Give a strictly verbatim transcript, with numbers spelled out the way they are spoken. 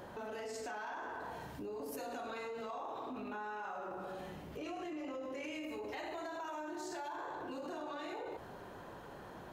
Para estar no seu tamanho normal. E o diminutivo é quando a palavra está no tamanho